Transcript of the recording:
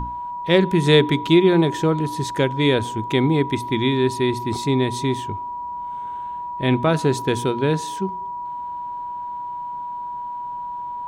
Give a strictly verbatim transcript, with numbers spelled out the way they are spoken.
Έλπιζε επί Κύριον εξ όλης της καρδίας σου και μη επιστηρίζεσαι εις τη σύνεσή σου. Εν πάσες τες οδές σου